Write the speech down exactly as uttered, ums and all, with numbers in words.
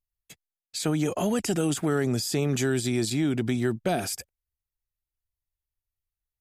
So you owe it to those wearing the same jersey as you to be your best